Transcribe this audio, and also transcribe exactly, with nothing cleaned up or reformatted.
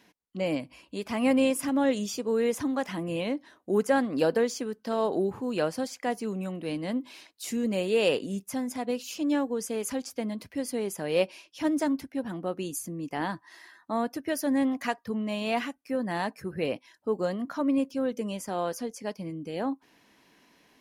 네, 이 당연히 삼월 이십오일 선거 당일 오전 여덟 시부터 오후 여섯 시까지 운용되는 주 내에 이천사백오십여 곳에 설치되는 투표소에서의 현장 투표 방법이 있습니다. 어, 투표소는 각 동네의 학교나 교회 혹은 커뮤니티 홀 등에서 설치가 되는데요.